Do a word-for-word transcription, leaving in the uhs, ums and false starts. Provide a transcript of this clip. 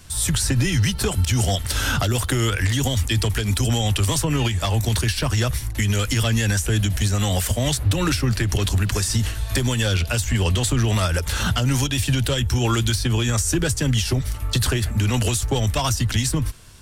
succédé huit heures durant. Alors que l'Iran est en pleine tourmente, Vincent Neury a rencontré Sharia, une Iranienne installée depuis un an en France, dans le Choletais pour être plus précis. Témoignage à suivre dans ce journal. Un nouveau défi de taille pour le De-Sévrien Sébastien Bichon, titré de nombreuses fois en paracyclisme.